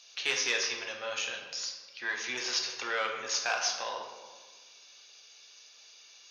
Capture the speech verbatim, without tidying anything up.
Casey has human emotions. He refuses to throw his fastball.